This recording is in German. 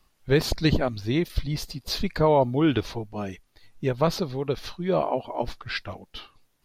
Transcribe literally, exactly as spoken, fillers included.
Westlich am See fließt die Zwickauer Mulde vorbei; ihr Wasser wurde früher auch aufgestaut.